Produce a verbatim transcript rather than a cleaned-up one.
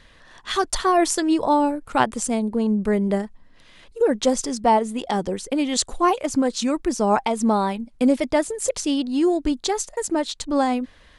"How tiresome you are!" cried the sanguine Brenda. "You are just as bad as the others, and it is quite as much your bazaar as mine, and if it doesn't succeed, you will be just as much to blame."